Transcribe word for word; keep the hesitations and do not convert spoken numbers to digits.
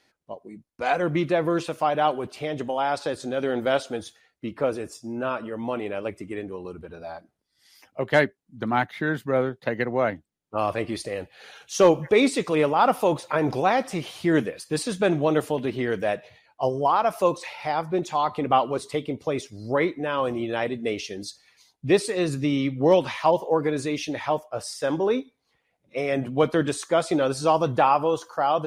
but we better be diversified out with tangible assets and other investments because it's not your money. And I'd like to get into a little bit of that. Okay. The mic's yours, brother. Take it away. Oh, thank you, Stan. So basically, a lot of folks, I'm glad to hear this. This has been wonderful to hear that a lot of folks have been talking about what's taking place right now in the United Nations. This is the World Health Organization Health Assembly. And what they're discussing now, this is all the Davos crowd